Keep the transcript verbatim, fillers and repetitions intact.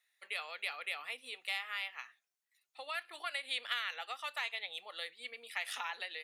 เดี๋ยวเดี๋ยวเดี๋ยวให้ทีมแก้ให้ค่ะเพราะว่าทุกคนในทีมอ่านแล้วก็เข้าใจกันอย่างนี้หมดเลยพี่ไม่มีใครค้านอะไรเลย